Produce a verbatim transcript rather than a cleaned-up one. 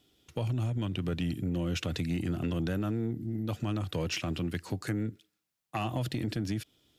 gesprochen haben und über die neue Strategie in anderen Ländern nochmal nach Deutschland. Und wir gucken A auf die Intensiv